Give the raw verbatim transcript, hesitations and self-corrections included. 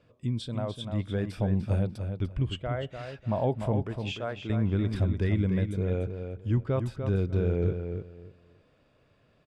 ins en outs die ik weet van het, de ploeg Sky, maar ook van British Cycling wil ik gaan delen met uh, U C A T, de, de